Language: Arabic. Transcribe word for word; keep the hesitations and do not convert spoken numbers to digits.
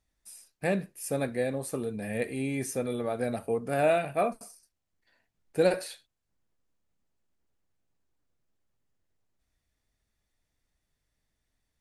هانت السنة الجاية نوصل للنهائي، السنة اللي بعدها ناخدها خلاص. متقلقش.